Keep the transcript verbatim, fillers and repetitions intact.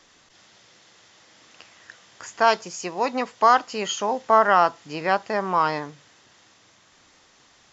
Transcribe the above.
Кстати, сегодня в партии шел парад девятое мая.